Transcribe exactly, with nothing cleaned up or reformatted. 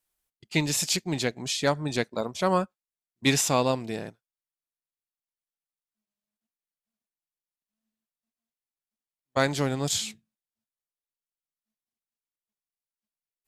İkincisi çıkmayacakmış, yapmayacaklarmış ama biri sağlamdı yani. Bence oynanır.